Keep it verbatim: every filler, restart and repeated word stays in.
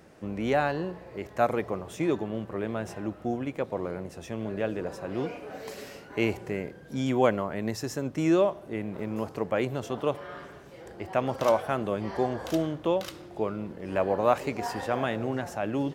Mundial está reconocido como un problema de salud pública por la Organización Mundial de la Salud. Este, y bueno, en ese sentido, en, en nuestro país nosotros estamos trabajando en conjunto con el abordaje que se llama En una Salud,